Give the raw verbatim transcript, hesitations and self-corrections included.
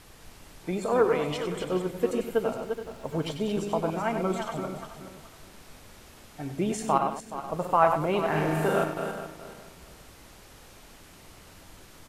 These are arranged into over thirty phyla, of which these are the nine most common. And these five are the five main animal phyla.